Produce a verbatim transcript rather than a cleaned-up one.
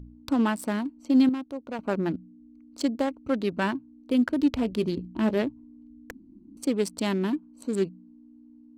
थमासआ सिनेमाट'ग्राफारमोन, सिद्धार्थ प्रदीपआ देंखो दिथागिरि आरो सेबेस्टियानआ सुजुगिरि।